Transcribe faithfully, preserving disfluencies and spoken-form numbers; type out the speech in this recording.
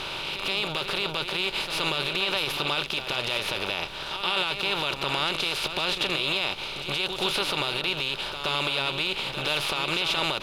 कई बक्खरी बक्खरी समग्रियों का इस्तेमाल किया जा सकता है। हालांकि वर्तमान च स्पष्ट नहीं है जे कुछ समग्री की कामयाबी दर सामने शामत